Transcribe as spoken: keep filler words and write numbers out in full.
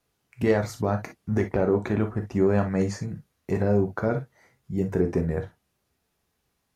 Gernsback declaró que el objetivo de Amazing era educar y entretener.